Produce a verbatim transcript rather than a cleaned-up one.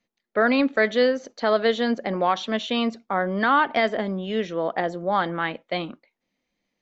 Burning fridges, televisions, and washing machines are not as unusual as one might think.